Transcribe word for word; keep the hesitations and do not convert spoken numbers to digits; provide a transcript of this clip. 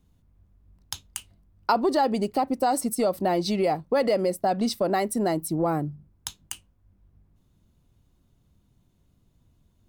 Abuja be the capital city of Nigeria wey dem establish for nineteen ninety-one.